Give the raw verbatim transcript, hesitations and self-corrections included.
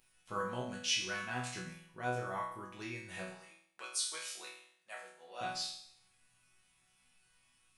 For a moment she ran after me, rather awkwardly and heavily, but swiftly, nevertheless.